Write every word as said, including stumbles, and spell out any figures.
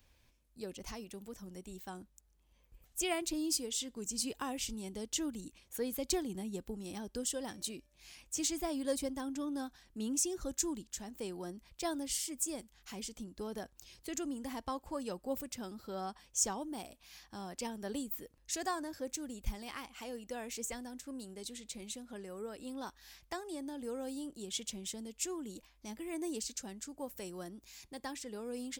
有着它与众不同的地方。既然陈寅雪是古巨基二十年的助理，所以在这里呢也不免要多说两句。其实在娱乐圈当中呢，明星和助理传绯闻这样的事件还是挺多的，最著名的还包括有郭富城和小美呃这样的例子。说到呢和助理谈恋爱，还有一对是相当出名的，就是陈升和刘若英了。当年呢刘若英也是陈升的助理，两个人呢也是传出过绯闻。那当时刘若英是